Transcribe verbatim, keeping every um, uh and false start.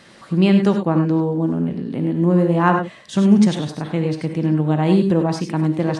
surgimiento, cuando, bueno, en el, en el nueve de Av, son muchas las tragedias que tienen lugar ahí, pero básicamente las